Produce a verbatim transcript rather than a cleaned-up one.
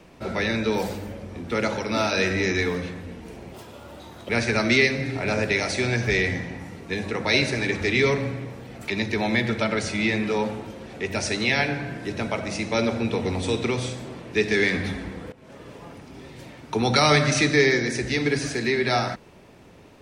Acompañando en toda la jornada del día de hoy. Gracias también a las delegaciones de, de nuestro país en el exterior, que en este momento están recibiendo esta señal y están participando junto con nosotros de este evento. Como cada veintisiete de septiembre se celebra